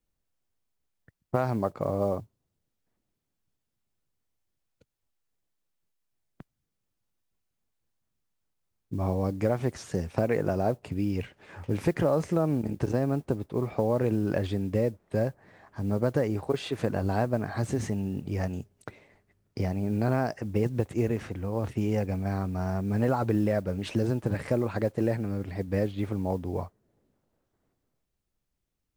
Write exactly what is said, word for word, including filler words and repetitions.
فاهمك اه. ما هو الجرافيكس فرق الالعاب كبير. والفكره اصلا انت زي ما انت بتقول حوار الاجندات ده، اما بدأ يخش في الالعاب انا حاسس ان يعني يعني ان انا بقيت بتقرف، اللي هو في ايه يا جماعه، ما ما نلعب اللعبه، مش لازم تدخلوا الحاجات اللي احنا ما بنحبهاش دي في الموضوع.